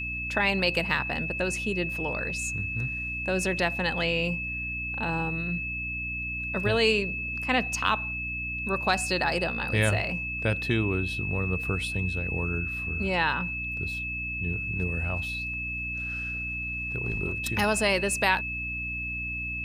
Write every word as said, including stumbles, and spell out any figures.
try and make it happen. But those heated floors, mm-hmm. those are definitely um, a really kind of top requested item, I would yeah, say. That too was one of the first things I ordered for yeah. this new newer house that we moved to. I will say this bat